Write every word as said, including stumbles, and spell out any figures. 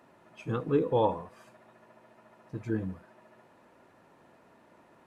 Gently off, the dreamer.